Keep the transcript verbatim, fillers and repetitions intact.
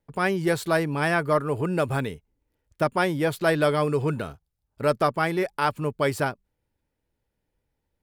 तपाईँ यसलाई माया गर्नुहुन्न भने तपाईँ यसलाई लगाउनुहुन्न र तपाईँले आफ्नो पैसा